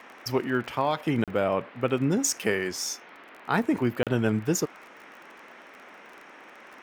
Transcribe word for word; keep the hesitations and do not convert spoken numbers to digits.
is what you're talking about. But in this case, I think we've got an invisible